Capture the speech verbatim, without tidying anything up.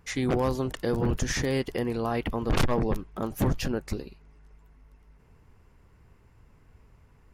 She wasn't able to shed any light on the problem, unfortunately.